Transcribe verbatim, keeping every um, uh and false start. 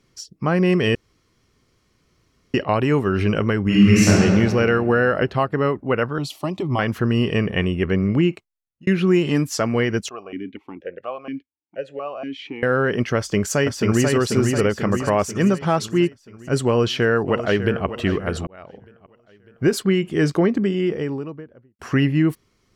My name is the audio version of my weekly Sunday newsletter where I talk about whatever is front of mind for me in any given week, usually in some way that's related to front-end development, as well as share interesting sites and resources that I've come across in the past week, as well as share what I've been up to as well. This week is going to be a little bit of a preview